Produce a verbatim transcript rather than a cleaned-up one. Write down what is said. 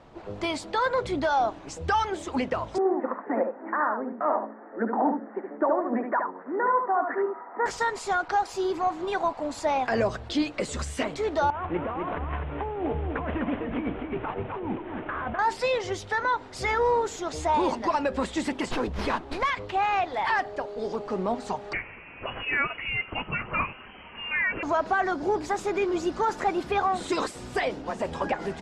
T'es stone ou tu dors? Stones ou les dors? Ah oui. Oh, le groupe, c'est Stone ou les dors? Non, Tantry, personne sait encore s'ils vont venir au concert. Alors qui est sur scène? Tu dors? Les dors, les dors. Où? Quand je dis ceci, c'est pas où? Ah bah si, justement, c'est où sur scène? Pourquoi me poses-tu cette question idiote? Laquelle? Attends, on recommence en... Je vois pas le groupe, ça c'est des musicos très différents. Sur scène, Noisette, regarde-tu.